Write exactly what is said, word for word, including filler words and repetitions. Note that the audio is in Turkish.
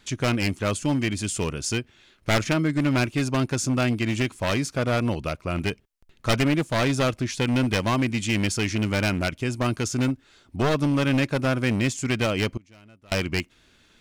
Çıkan enflasyon verisi sonrası, Perşembe günü Merkez Bankası'ndan gelecek faiz kararına odaklandı. Kademeli faiz artışlarının devam edeceği mesajını veren Merkez Bankası'nın bu adımları ne kadar ve ne sürede yapacağına dair beklenti